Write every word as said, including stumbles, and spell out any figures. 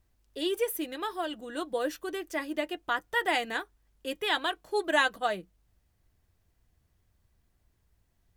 এই যে সিনেমা হলগুলো বয়স্কদের চাহিদাকে পাত্তা দেয় না, এতে আমার খুব রাগ হয়।